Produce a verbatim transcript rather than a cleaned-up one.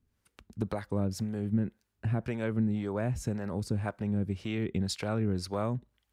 the Black Lives Movement happening over in the U S and then also happening over here in Australia as well.